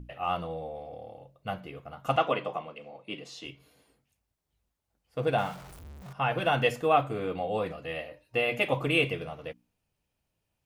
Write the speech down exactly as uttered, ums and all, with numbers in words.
あのー、なんていうかな、肩こりとかもにもいいですし、そう普段、はい、普段デスクワークも多いので、で、結構クリエイティブなので、